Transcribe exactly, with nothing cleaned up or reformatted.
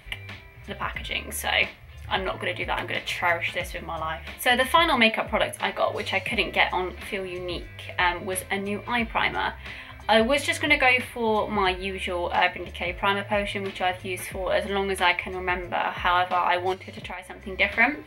the packaging, so I'm not going to do that. I'm going to cherish this with my life. So the final makeup product I got, which I couldn't get on Feel Unique, um, was a new eye primer. I was just going to go for my usual Urban Decay Primer Potion, which I've used for as long as I can remember. However, I wanted to try something different.